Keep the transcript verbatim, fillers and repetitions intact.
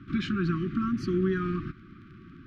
Special is our plant, so we are